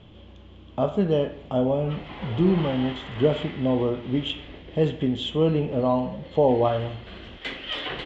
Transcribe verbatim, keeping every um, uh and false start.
After that, I want to do my next graphic novel, which has been swirling around for a while.